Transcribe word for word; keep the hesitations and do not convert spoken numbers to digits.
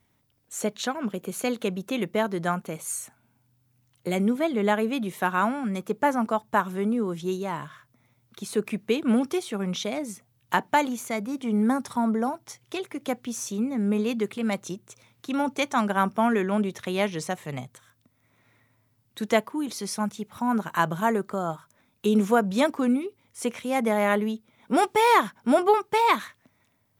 Cette chambre était celle qu'habitait le père de Dantès. La nouvelle de l'arrivée du pharaon n'était pas encore parvenue au vieillard, qui s'occupait, monté sur une chaise, à palissader d'une main tremblante quelques capucines mêlées de clématites qui montaient en grimpant le long du treillage de sa fenêtre. Tout à coup, il se sentit prendre à bras le corps, et une voix bien connue s'écria derrière lui « Mon père! Mon bon père !»